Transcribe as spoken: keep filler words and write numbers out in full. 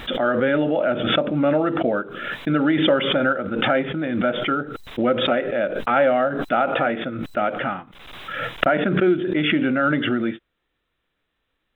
are available as a supplemental report in the Resource Center of the Tyson Investor website at I R dot tyson dot com. Tyson Foods issued an earnings release